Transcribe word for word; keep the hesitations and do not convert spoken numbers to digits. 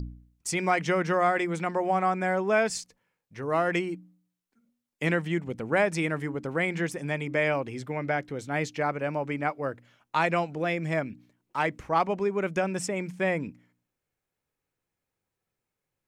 It seemed like Joe Girardi was number one on their list. Girardi interviewed with the Reds, he interviewed with the Rangers, and then he bailed. He's going back to his nice job at M L B Network. I don't blame him. I probably would have done the same thing.